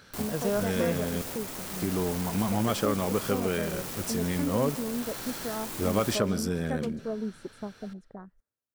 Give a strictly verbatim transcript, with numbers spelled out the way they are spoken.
כאילו, ממש היה לנו הרבה חבר'ה רציניים מאוד, ועבדתי שם איזה